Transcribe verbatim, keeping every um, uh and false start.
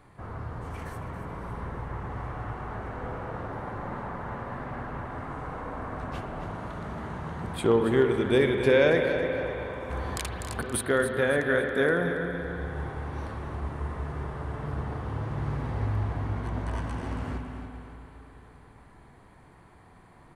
Get you over here to the data tag. Coast Guard tag right there.